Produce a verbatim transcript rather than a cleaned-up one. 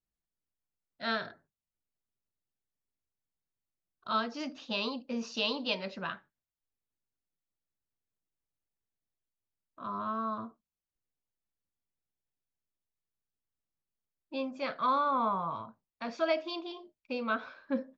嗯，哦，就是甜一呃咸一点的是吧？哦，面酱哦，呃，说来听听可以吗？